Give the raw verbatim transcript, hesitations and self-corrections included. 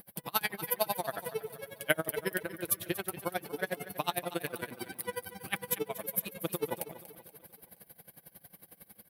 Five star. There appeared to Miss Kim bright red violin. Black star with the roll.